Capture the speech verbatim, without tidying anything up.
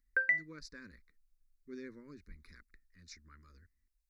"In the west attic, where they have always been kept," answered my mother.